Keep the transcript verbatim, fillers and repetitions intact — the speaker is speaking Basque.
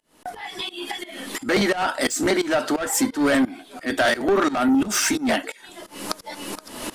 Beira esmerilatuak zituen, eta egur landu finak.